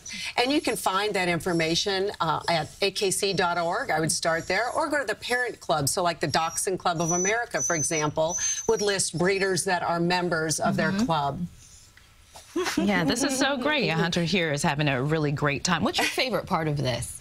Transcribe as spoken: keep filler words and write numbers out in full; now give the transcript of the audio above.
And you can find that information uh, at A K C dot org. I would start there, or go to the parent club. So like the Dachshund Club of America, for example, would list breeders that are members of mm-hmm. their club. Yeah, this is so great. A hunter here is having a really great time. What's your favorite part of this?